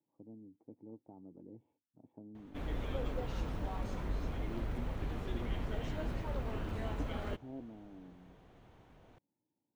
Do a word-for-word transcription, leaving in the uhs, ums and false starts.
خدها من التراك اللي هو بتاع ما بلاش عشان انا